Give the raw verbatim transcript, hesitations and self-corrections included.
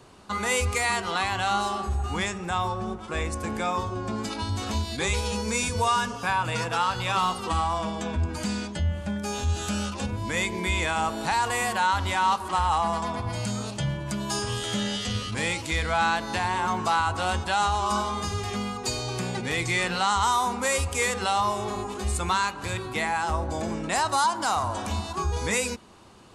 Make Atlanta with no place to go. Make me one pallet on your floor. Make me a pallet on your floor. Make it right down by the door. Make it long, make it low, so my good gal won't never know. Make